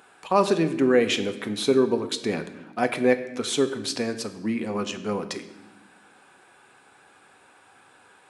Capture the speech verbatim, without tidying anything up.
Positive duration of considerable extent. I connect the circumstance of re-eligibility.